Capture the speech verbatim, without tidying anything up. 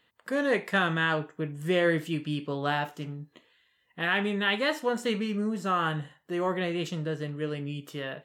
gonna come out with very few people left. And, and I mean, I guess once they beat Muzan, the organization doesn't really need to